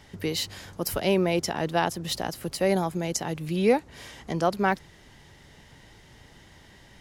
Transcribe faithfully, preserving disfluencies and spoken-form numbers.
is wat voor één meter uit water bestaat voor twee komma vijf meter uit wier. En dat maakt